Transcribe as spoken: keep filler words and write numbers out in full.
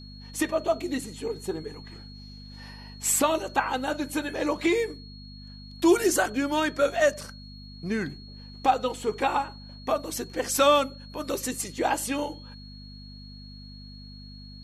C'est pas toi qui décides sur le Tselem Elohim. Sans la ta'ana de Tselem Elohim, tous les arguments ils peuvent être nuls. Pas dans ce cas, pas dans cette personne, pas dans cette situation.